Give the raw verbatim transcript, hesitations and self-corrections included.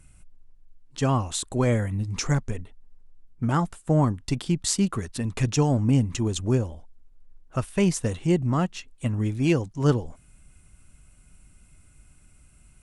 Jaw square and intrepid, mouth formed to keep secrets and cajole men to his will, a face that hid much and revealed little.